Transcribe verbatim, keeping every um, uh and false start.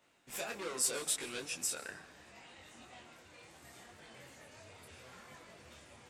Fabulous Oaks Convention Center.